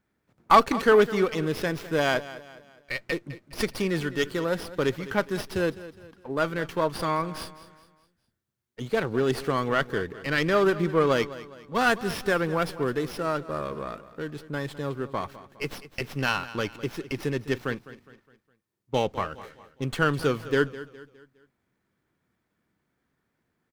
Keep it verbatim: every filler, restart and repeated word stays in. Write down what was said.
I'll concur with you in the sense that sixteen is ridiculous, but if you cut this to eleven or twelve songs, you got a really strong record. And I know that people are like, what, this is Stabbing Westward, they suck, blah, blah, blah. They're just Nine Inch Nails ripoff. It's it's not. Like, it's it's in a different ballpark in terms of their...